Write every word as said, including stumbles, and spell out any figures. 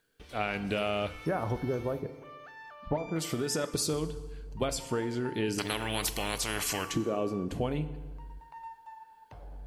And uh, yeah, I hope you guys like it. Sponsors for this episode: Wes Fraser is the number one sponsor for two thousand twenty.